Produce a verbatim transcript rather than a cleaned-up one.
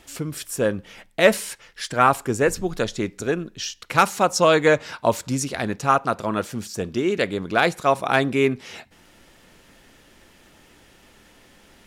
fünfzehn f Strafgesetzbuch, da steht drin, Kraftfahrzeuge, auf die sich eine Tat nach dreihundertfünfzehn d, da gehen wir gleich drauf eingehen,